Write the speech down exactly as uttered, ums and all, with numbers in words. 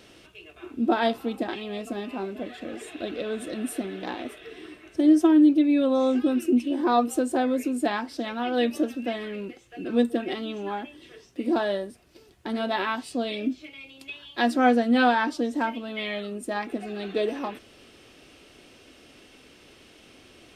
But I freaked out anyways when I found the pictures. Like, it was insane, guys. So I just wanted to give you a little glimpse into how obsessed I was with Ashley. I'm not really obsessed with them, with them anymore, because I know that Ashley, as far as I know, Ashley is happily married and Zach is in a good health.